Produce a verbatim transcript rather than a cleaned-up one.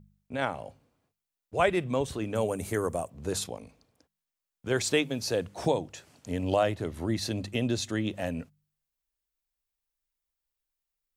Now, why did mostly no one hear about this one? Their statement said, quote, in light of recent industry and